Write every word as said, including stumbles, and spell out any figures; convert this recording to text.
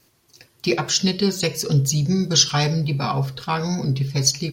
Die Abschnitte sechs und sieben beschreiben die Beauftragung und die Festlegung